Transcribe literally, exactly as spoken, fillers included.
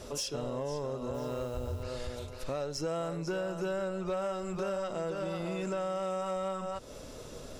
شادت فرزند دلبند عقیلم